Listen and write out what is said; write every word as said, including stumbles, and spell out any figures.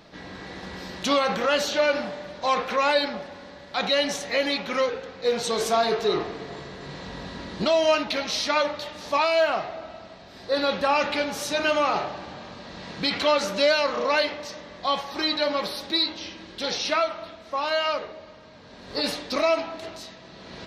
to aggression or crime against any group in society. No one can shout fire in a darkened cinema because their right of freedom of speech to shout fire is trumped